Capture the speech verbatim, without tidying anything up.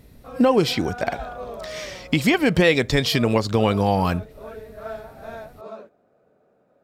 No issue with that. If you haven't been paying attention to what's going on,